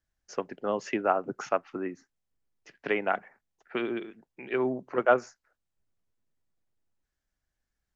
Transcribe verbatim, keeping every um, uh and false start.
São tipo na nossa cidade que sabe fazer isso. Tipo, treinar. Eu, por acaso,